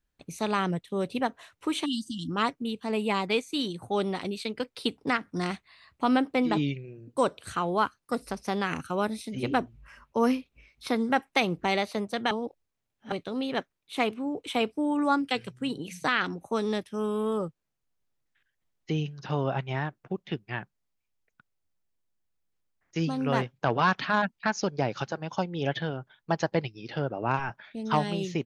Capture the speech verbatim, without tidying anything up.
อิสลามอะเธอที่แบบผู้ชายสามารถมีภรรยาได้สี่คนนะอันนี้ฉันก็คิดหนักนะเพราะมันเป็นแบบจริงกฎเขาอะกฎศาสนาเขาว่าฉันจริงจะแบบโอ๊ยฉันแบบแต่งไปแล้วฉันจะแบบโอ้ยต้องมีแบบใช้ผู้ใช้ผู้ร่วมกันอืกับผู้หญิงอีกสามมคนนะเธอจริงเธออันเนี้ยพูดถึงอ่ะจริงเลยมันแบบแต่ว่าถ้าถ้าส่วนใหญ่เขาจะไม่ค่อยมีแล้วเธอมันจะเป็นอย่างนี้เธอแบบว่ายังไงเขามีสิทธิ์